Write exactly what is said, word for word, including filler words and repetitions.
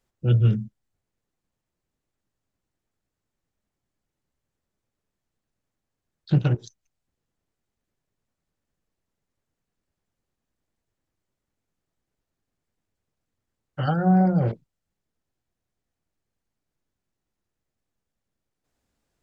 Uhum. Ah,